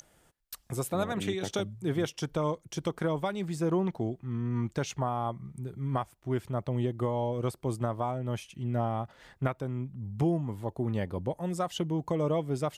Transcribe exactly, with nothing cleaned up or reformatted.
Zastanawiam no, się jeszcze, taka... wiesz, czy to, czy to kreowanie wizerunku mm, też ma, ma wpływ na tą jego rozpoznawalność i na, na ten boom wokół niego, bo on zawsze był kolorowy, zawsze